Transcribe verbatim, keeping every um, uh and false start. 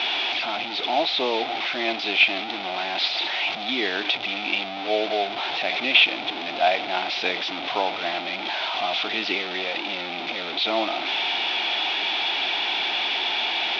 Uh, he's also transitioned in the last year to being a mobile technician, doing the diagnostics and the programming uh, for his area in Arizona.